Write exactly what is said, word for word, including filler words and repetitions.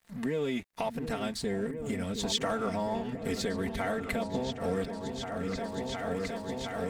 really, oftentimes they're, you know, it's a starter home, it's a retired couple, or it's a retired, retired, retired.